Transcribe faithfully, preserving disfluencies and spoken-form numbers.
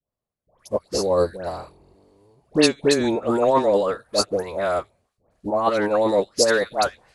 or uh, too, too normal or something, uh, modern, normal, stereotype.